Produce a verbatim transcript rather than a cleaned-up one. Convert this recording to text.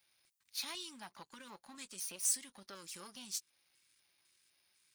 社員が心を込めて接することを表現し